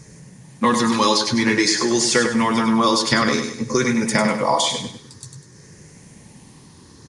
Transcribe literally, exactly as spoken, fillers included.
Northern Wales Community Schools serve Northern Wales County, including the town of Goshen.